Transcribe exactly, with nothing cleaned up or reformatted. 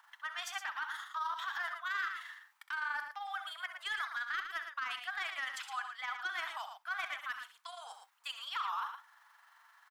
มันไม่ใช่แบบว่าอ๋อเผอิญว่าตู้นี้มันยื่นออกมามากเกินไปก็เลยเดินชนแล้วก็เลยหกก็เลยเป็นความผิดที่ตู้อย่างนี้หรอ